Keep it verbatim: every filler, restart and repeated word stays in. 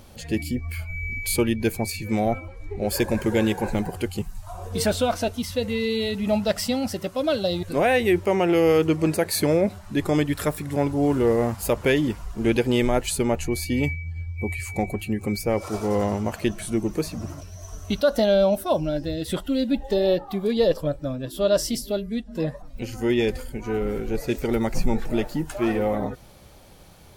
Cette équipe solide défensivement, on sait qu'on peut gagner contre n'importe qui. Et ce soir, satisfait des, du nombre d'actions, c'était pas mal là. Ouais, il y a eu pas mal de bonnes actions. Dès qu'on met du trafic devant le goal, ça paye. Le dernier match, ce match aussi. Donc il faut qu'on continue comme ça pour euh, marquer le plus de goals possible. Et toi, t'es en forme, là. Sur tous les buts, tu veux y être maintenant. Soit l'assist, soit le but. Je veux y être. Je, j'essaie de faire le maximum pour l'équipe et... Euh...